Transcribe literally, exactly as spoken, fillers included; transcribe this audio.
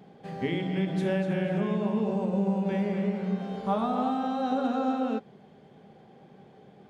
इन चरणों में